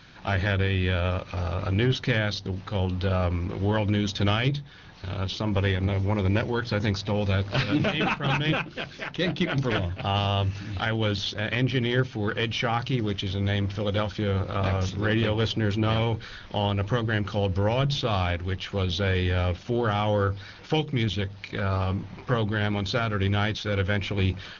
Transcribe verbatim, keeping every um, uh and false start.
I had a, uh, a newscast called um, World News Tonight. Uh, somebody in one of the networks, I think, stole that uh, name from me. Can't keep them for long. Um, I was uh, engineer for Ed Shockey, which is a name Philadelphia uh, radio listeners know, yeah. on a program called Broadside, which was a uh, four-hour folk music um, program on Saturday nights that eventually